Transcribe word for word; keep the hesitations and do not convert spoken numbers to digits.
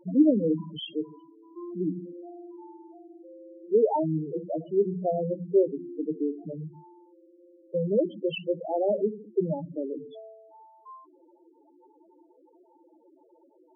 很多人还是力。Die einen ist auf jeden Fall mit Vorsicht zu begegnen. Der nächste Schritt aber ist unauffällig.